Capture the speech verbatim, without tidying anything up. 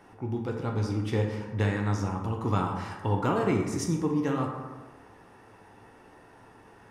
klubu Petra Bezruče Diana Zápalková. O galerii si s ní povídala